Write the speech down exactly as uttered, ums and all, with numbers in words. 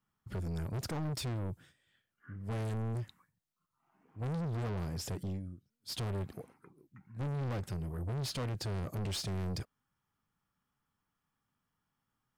than that. Let's go into when when you realized that you started, when you liked underwear, when you started to understand